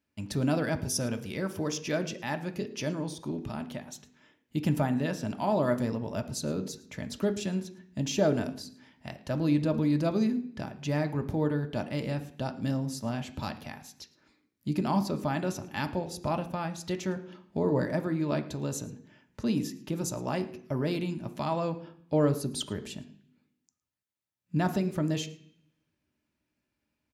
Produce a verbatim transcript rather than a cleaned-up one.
To another episode of the Air Force Judge Advocate General School Podcast. You can find this and all our available episodes, transcriptions, and show notes at w w w dot jag reporter dot a f dot mil slash podcasts. You can also find us on Apple, Spotify, Stitcher, or wherever you like to listen. Please give us a like, a rating, a follow, or a subscription. Nothing from this